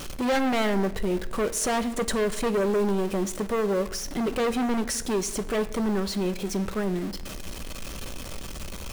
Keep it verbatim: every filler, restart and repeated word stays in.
The young man on the poop caught sight of the tall figure leaning against the bulwarks, and it gave him an excuse to break the monotony of his employment.